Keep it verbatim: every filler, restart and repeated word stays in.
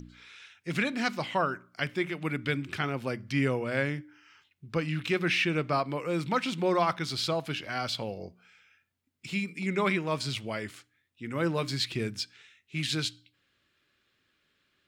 If it didn't have the heart, I think it would have been kind of like D O A. But you give a shit about Mo- as much as MODOK is a selfish asshole. He, you know, he loves his wife. You know, he loves his kids. He's just